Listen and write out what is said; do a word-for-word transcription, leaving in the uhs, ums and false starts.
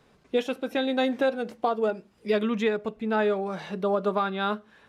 Jeszcze specjalnie na internet wpadłem, jak ludzie podpinają do ładowania